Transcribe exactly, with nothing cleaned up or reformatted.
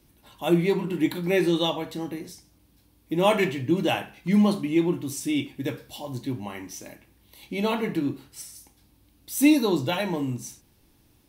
Are you able to recognize those opportunities? In order to do that, you must be able to see with a positive mindset. In order to see those diamonds